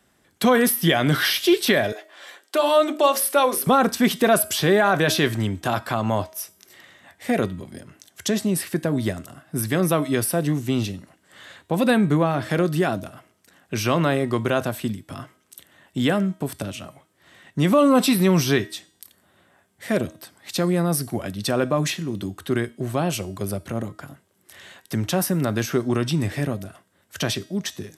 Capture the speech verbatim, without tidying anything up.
To jest Jan Chrzciciel. To on powstał z martwych i teraz przejawia się w nim taka moc. Herod bowiem wcześniej schwytał Jana, związał i osadził w więzieniu. Powodem była Herodiada, żona jego brata Filipa. Jan powtarzał: nie wolno ci z nią żyć. Herod chciał Jana zgładzić, ale bał się ludu, który uważał go za proroka. Tymczasem nadeszły urodziny Heroda. W czasie uczty